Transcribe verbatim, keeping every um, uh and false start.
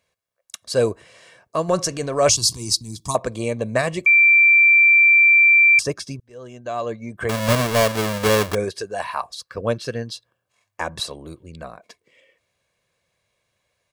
So um, once again, the Russia space news propaganda magic. sixty billion dollars Ukraine money laundering bill goes to the House. Coincidence? Absolutely not.